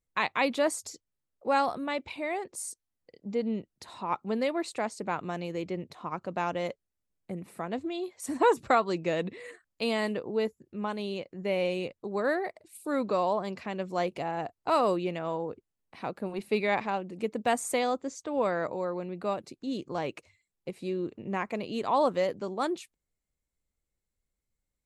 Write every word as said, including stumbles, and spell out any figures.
I, I just, well, my parents didn't talk when they were stressed about money. They didn't talk about it in front of me. So that was probably good. And with money, they were frugal and kind of like, a, oh, you know, how can we figure out how to get the best sale at the store? Or when we go out to eat, like if you're not going to eat all of it, the lunch